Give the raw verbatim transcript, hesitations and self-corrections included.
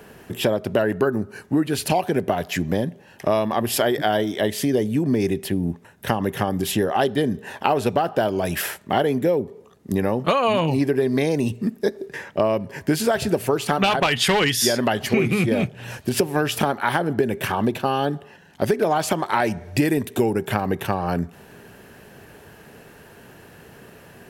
Shout out to Barry Burton. We were just talking about you, man. Um, I, was, I, I I see that you made it to Comic-Con this year. I didn't. I was about that life. I didn't go. You know, oh. Neither did Manny. um, this is actually the first time. Not I've, by choice. Yeah, not by choice. Yeah, this is the first time I haven't been to Comic-Con. I think the last time I didn't go to Comic-Con